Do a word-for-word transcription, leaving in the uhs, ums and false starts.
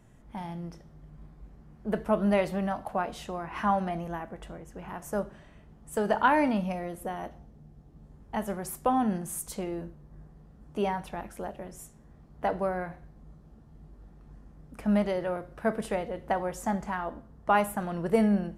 And the problem there is we're not quite sure how many laboratories we have. So, so the irony here is that as a response to the anthrax letters that were committed or perpetrated, that were sent out by someone within